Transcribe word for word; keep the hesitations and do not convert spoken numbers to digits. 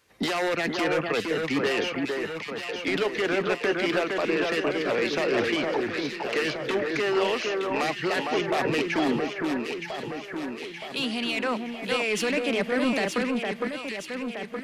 Y ahora quieren repetir eso. Y lo quieren repetir al parecer en cabeza de Fico, que es Duque dos más flaco y más mechudo. Ingeniero, de eso le quería preguntar, preguntar, le quería preguntar.